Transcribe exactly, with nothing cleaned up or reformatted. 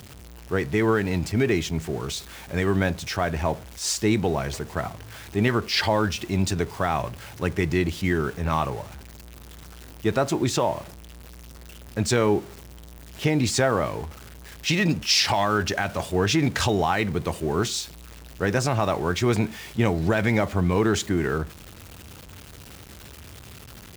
right? They were an intimidation force, and they were meant to try to help stabilize the crowd. They never charged into the crowd like they did here in Ottawa. Yet that's what we saw. And so Candy Cerro, she didn't charge at the horse. She didn't collide with the horse, right? That's not how that works. She wasn't, you know, revving up her motor scooter